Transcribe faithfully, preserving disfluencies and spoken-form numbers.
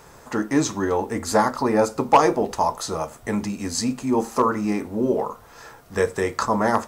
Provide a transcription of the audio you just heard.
after Israel exactly as the Bible talks of in the Ezekiel thirty-eight war, that they come after